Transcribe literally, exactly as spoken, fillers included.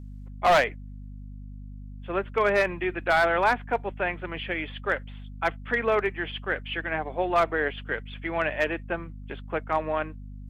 All right, so let's go ahead and do the dialer. Last couple things, let me show you scripts. I've preloaded your scripts. You're going to have a whole library of scripts. If you want to edit them, just click on one,